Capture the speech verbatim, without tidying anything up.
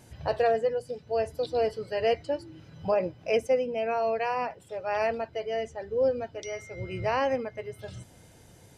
a través de los impuestos o de sus derechos. Bueno, ese dinero ahora se va en materia de salud, en materia de seguridad, en materia de